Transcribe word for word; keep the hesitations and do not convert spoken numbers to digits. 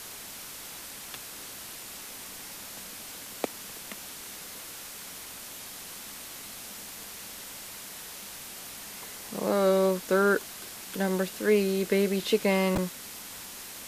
Hello, third, number three, baby chicken.